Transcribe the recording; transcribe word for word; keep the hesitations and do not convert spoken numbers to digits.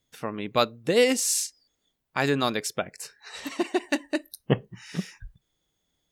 for me. But this, I did not expect.